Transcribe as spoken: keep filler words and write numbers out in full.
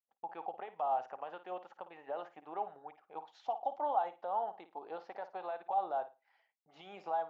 porque eu comprei básica, mas eu tenho outras camisas delas que duram muito. Eu só compro lá, então, tipo, eu sei que as coisas lá é de qualidade. Jeans lá